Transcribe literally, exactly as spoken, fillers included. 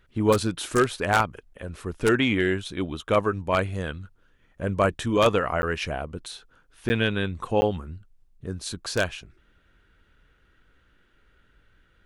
He was its first abbot, and for thirty years it was governed by him and by two other Irish abbots, Finan and Coleman, in succession.